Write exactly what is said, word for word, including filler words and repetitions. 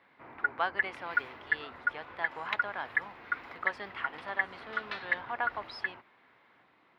도박을 해서 내기에 이겼다고 하더라도 그것은 다른 사람이 소유물을 허락 없이